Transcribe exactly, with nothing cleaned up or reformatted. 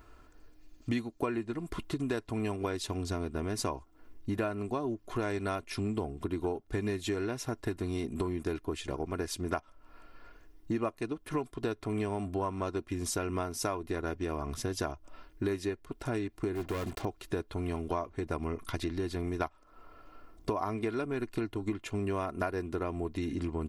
미국 관리들은 푸틴 대통령과의 정상회담에서 이란과 우크라이나, 중동 그리고 베네수엘라 사태 등이 논의될 것이라고 말했습니다. 이 밖에도 트럼프 대통령은 무함마드 빈 살만 사우디아라비아 왕세자, 레제프 타이프 에르도안 터키 대통령과 회담을 가질 예정입니다. 또 앙겔라 메르켈 독일 총리와 나렌드라 모디 일본